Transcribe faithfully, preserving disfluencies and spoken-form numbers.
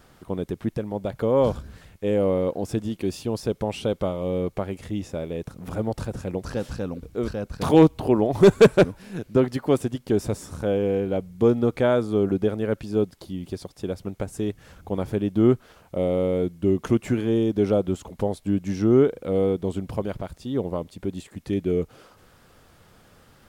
qu'on n'était plus tellement d'accord. Et euh, on s'est dit que si on s'épanchait par, euh, par écrit, ça allait être vraiment très très long. Très très long. Euh, très, très trop long. trop long. Donc du coup, on s'est dit que ça serait la bonne occasion, le dernier épisode qui, qui est sorti la semaine passée, qu'on a fait les deux, euh, de clôturer déjà de ce qu'on pense du, du jeu. Euh, dans une première partie, on va un petit peu discuter de...